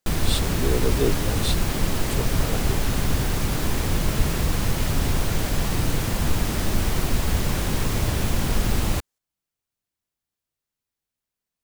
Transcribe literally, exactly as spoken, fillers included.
Şimdi öyle değil yani şimdi. Çok merak ettim.